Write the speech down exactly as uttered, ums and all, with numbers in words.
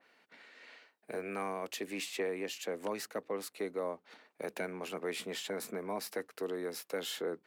No oczywiście jeszcze Wojska Polskiego, ten można powiedzieć nieszczęsny mostek, który jest też